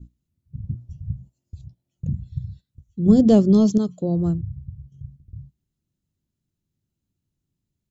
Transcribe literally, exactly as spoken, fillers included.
Мы давно знакомы.